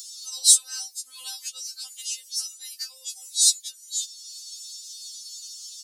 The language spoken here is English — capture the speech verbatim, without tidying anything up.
Also helps rule out other conditions that may cause one's symptoms.